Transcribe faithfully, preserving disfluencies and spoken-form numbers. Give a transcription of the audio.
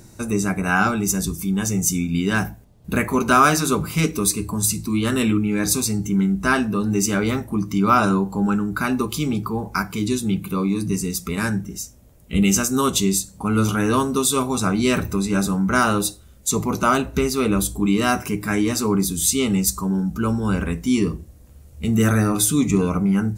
desagradables a su fina sensibilidad. Recordaba esos objetos que constituían el universo sentimental donde se habían cultivado, como en un caldo químico, aquellos microbios desesperantes. En esas noches, con los redondos ojos abiertos y asombrados, soportaba el peso de la oscuridad que caía sobre sus sienes como un plomo derretido. En derredor suyo dormían